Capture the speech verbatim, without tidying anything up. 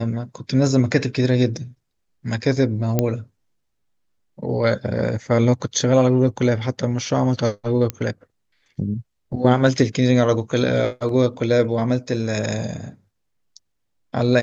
أنا كنت منزل مكاتب كتيرة جدا، مكاتب مهولة. و... آه، فلو كنت شغال على جوجل كولاب، حتى المشروع عملته على جوجل كولاب. مم. وعملت الكليننج على جوجل على جوجل كولاب، وعملت ال... على